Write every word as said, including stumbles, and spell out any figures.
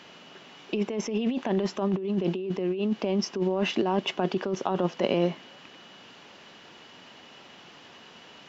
If there's a heavy thunderstorm during the day, the rain tends to wash large particles out of the air.